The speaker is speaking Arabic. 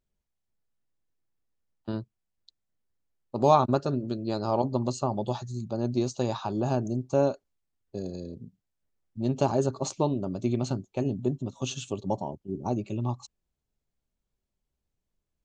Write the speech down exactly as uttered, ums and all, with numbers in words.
مم. طب هو عامة بن- يعني هردا بس على موضوع حتة البنات دي يا اسطى، هي حلها ان انت آه، ان انت عايزك اصلا لما تيجي مثلا تتكلم بنت ما تخشش في ارتباط على طول، عادي كلمها قصير.